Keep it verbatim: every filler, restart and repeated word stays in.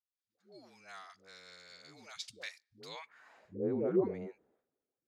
una, ehm, un aspetto, ehm, un argomento